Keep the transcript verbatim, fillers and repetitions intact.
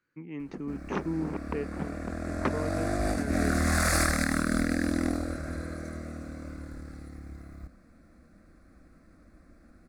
into a two-bedroom project, and